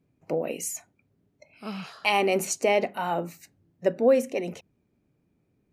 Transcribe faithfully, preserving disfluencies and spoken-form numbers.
boys. Oh. And instead of the boys getting